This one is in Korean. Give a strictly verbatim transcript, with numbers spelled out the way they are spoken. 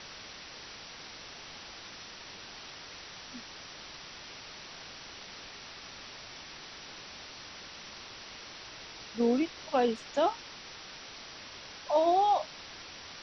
놀이터가 있어? 어.